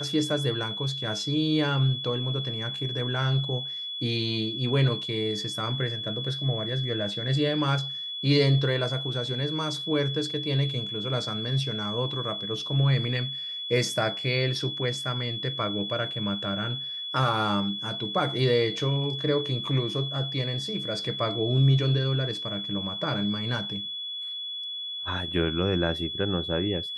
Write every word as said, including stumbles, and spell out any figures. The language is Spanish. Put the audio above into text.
fiestas de blancos que hacían, todo el mundo tenía que ir de blanco y, y bueno, que se estaban presentando pues como varias violaciones y demás. Y dentro de las acusaciones más fuertes que tiene, que incluso las han mencionado otros raperos como Eminem, está que él supuestamente pagó para que mataran a, a Tupac. Y de hecho creo que incluso ah, tienen cifras que pagó un millón de dólares para que lo mataran, imagínate. Ah, yo lo de las cifras no sabía.